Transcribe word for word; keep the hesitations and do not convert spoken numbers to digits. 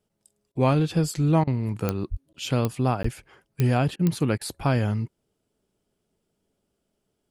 While it has long the shelf life, the items will expire in